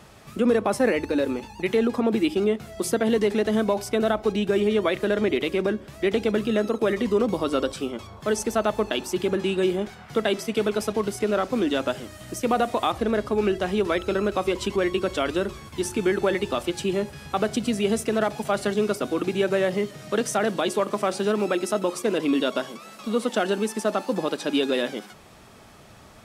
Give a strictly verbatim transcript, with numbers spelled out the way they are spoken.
जो मेरे पास है रेड कलर में। डिटेल लुक हम अभी देखेंगे, उससे पहले देख लेते हैं बॉक्स के अंदर आपको दी गई है ये व्हाइट कलर में डेटा केबल। डेटा केबल की लेंथ और क्वालिटी दोनों बहुत ज़्यादा अच्छी हैं और इसके साथ आपको टाइप सी केबल दी गई है, तो टाइप सी केबल का सपोर्ट इसके अंदर आपको मिल जाता है। इसके बाद आपको आखिर में रखा हुआ मिलता है ये व्हाइट कलर में काफ़ी अच्छी क्वालिटी का चार्जर, जिसकी बिल्ड क्वालिटी काफ़ी अच्छी है। अब अच्छी चीज़ ये है इसके अंदर आपको फास्ट चार्जिंग का सपोर्ट भी दिया गया है और एक साढ़े बाईस वाट का फास्ट चार्जर मोबाइल के साथ बॉक्स के अंदर ही मिल जाता है। तो दोस्तों चार्जर भी इसके साथ आपको बहुत अच्छा दिया गया है।